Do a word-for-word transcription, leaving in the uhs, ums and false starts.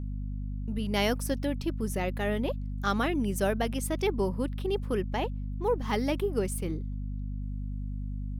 বিনায়ক চতুৰ্থী পূজাৰ কাৰণে আমাৰ নিজৰ বাগিচাতে বহুতখিনি ফুল পাই মোৰ ভাল লাগি গৈছিল।